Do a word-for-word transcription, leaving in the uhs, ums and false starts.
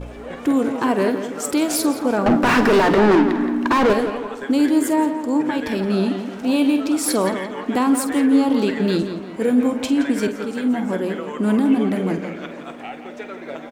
टुर आरो स्टेज श'फोराव बाहागो लादोंमोन आरो नैरोजा गु मायथाइनि रियेलिटी श' डान्स प्रिमियार लीगनि रोंगौथि बिजिरगिरि महरै नुनो मोनदोंमोन।